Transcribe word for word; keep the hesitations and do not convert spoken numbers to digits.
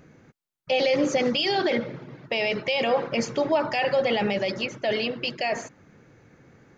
El encendido del pebetero estuvo a cargo de la medallista olímpica St.